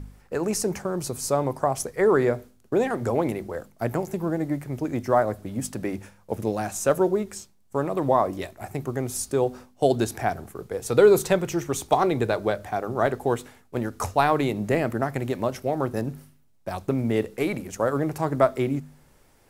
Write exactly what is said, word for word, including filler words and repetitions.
at least in terms of some across the area, really aren't going anywhere. I don't think we're going to get completely dry like we used to be over the last several weeks for another while yet. I think we're going to still hold this pattern for a bit. So there are those temperatures responding to that wet pattern, right? Of course, when you're cloudy and damp, you're not going to get much warmer than about the mid eighties, right? We're going to talk about eighty.